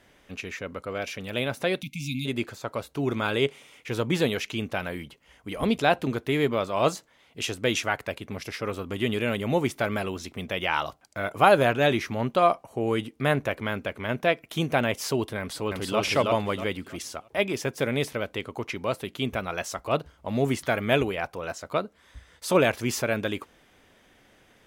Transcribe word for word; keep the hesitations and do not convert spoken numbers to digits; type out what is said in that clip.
szerencsésebbek a verseny elején. Aztán jött a tizennegyedik szakasz Tourmalet, és ez a bizonyos Quintana ügy. Ugye amit láttunk a tévében az az, és ezt be is vágták itt most a sorozatban gyönyörűen, hogy a Movistar melózik, mint egy állat. Valverde el is mondta, hogy mentek, mentek, mentek, Quintana egy szót nem szólt, nem hogy szólt, lassabban hogy vagy la- vegyük vissza. Egész egyszerűen észrevették a kocsiba azt, hogy Quintana leszakad, a Movistar melójától leszakad, Solert visszarendelik